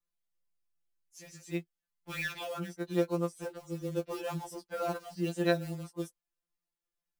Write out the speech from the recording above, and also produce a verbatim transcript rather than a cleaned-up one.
Sí, sí, sí. Oigan, no, es que quería conocernos, en dónde podríamos hospedarnos y hacer al menos pues.